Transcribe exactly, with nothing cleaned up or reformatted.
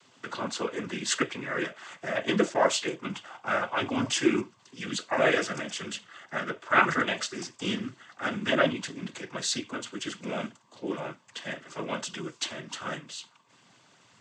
the console, in the scripting area. Uh, in the for statement, uh, I'm going to use I, as I mentioned, and the parameter next is in, and then I need to indicate my sequence, which is one colon ten, if I want to do it ten times.